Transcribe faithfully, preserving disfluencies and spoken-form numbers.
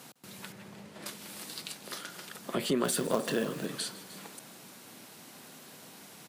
I keep myself up to date on things.